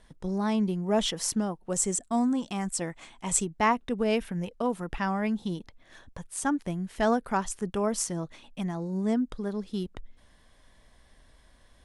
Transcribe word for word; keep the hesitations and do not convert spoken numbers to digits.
A blinding rush of smoke was his only answer as he backed away from the overpowering heat, but something fell across the door sill in a limp little heap.